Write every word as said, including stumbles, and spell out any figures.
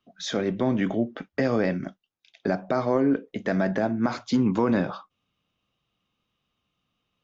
sur les bancs du groupe R E M. La parole est à Madame Martine Wöhner.